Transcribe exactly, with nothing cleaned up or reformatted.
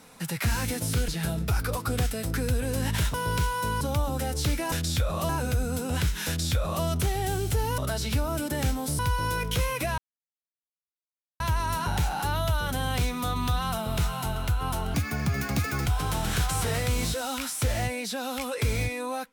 でかけ数時半ばく遅れてくる音が違う商店で同じ夜でも先が合わないまま正常正常言い訳